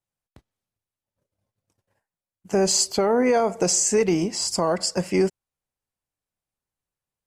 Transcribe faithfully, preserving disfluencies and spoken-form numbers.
The story of the city starts a few